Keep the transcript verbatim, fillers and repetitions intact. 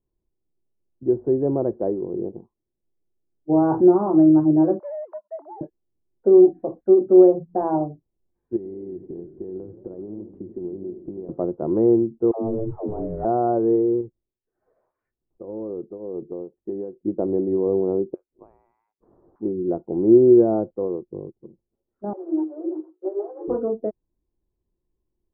Yo soy de Maracaibo, Diana. Wow, no, me imagino lo que tu, tu, tu estado. Sí, sí, es que lo extraño muchísimo. Y mi, mi apartamento, comodidades, todo, todo, todo. Es que yo aquí también vivo en una habitación. Y la comida, todo, todo, todo. No, me imagino. Me imagino porque usted